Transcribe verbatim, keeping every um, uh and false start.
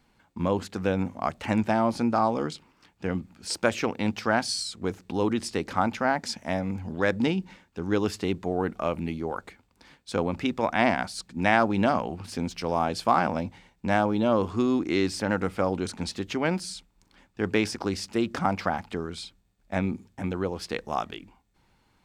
Most of them are ten thousand dollars. There are special interests with Bloated State Contracts and R E B N Y, the Real Estate Board of New York. So when people ask, now we know, since July's filing, now we know who is Senator Felder's constituents. They're basically state contractors and, and the real estate lobby.